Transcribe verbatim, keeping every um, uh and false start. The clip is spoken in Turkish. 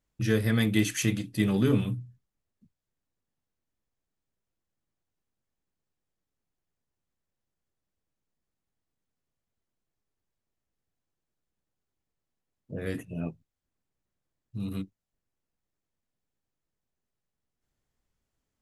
Önce hemen geçmişe gittiğin oluyor mu? Evet ya. Hı hı.